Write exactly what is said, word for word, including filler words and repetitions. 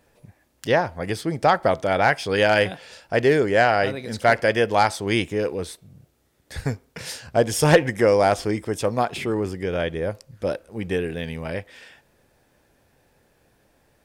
Yeah, I guess we can talk about that, actually. I yeah. I do, yeah. I I, in cool. fact, I did last week. It was – I decided to go last week, which I'm not sure was a good idea, but we did it anyway.